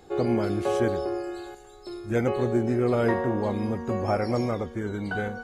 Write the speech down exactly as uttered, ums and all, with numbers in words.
ഒക്കെ മനുഷ്യർ ജനപ്രതിനിധികളായിട്ട് വന്നിട്ട് ഭരണം നടത്തിയതിൻ്റെ